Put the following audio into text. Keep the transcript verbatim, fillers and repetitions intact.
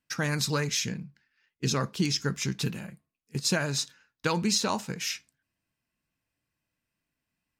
translation is our key scripture today. It says, don't be selfish.